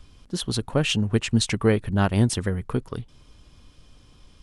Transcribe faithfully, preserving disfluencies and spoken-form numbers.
This was a question which Mister Gray could not answer very quickly.